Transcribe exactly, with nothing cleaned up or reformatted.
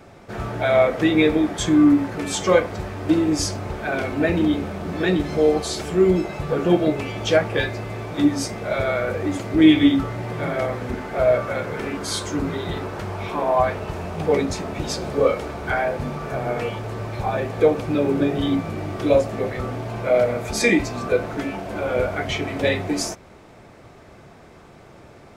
Uh, being able to construct these uh, many many ports through a double jacket is uh, is really um, uh, an extremely high quality piece of work, and uh, I don't know many glass blowing uh, facilities that could uh, actually make this